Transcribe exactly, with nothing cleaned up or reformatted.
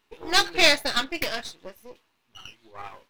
Not Pearson. I'm picking Usher. That's it. Wow.